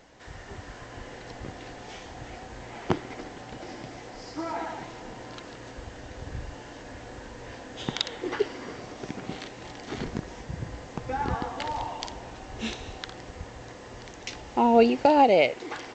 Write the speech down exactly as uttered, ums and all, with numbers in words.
Oh, you got it.